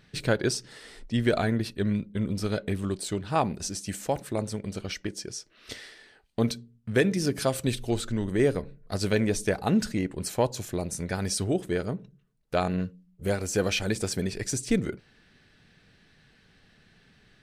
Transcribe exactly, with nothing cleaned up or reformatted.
ist, die wir eigentlich im, in unserer Evolution haben. Es ist die Fortpflanzung unserer Spezies. Und wenn diese Kraft nicht groß genug wäre, also wenn jetzt der Antrieb, uns fortzupflanzen, gar nicht so hoch wäre, dann wäre es sehr wahrscheinlich, dass wir nicht existieren würden.